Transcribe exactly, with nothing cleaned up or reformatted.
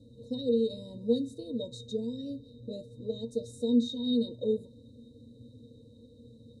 Cloudy, and Wednesday looks dry with lots of sunshine and over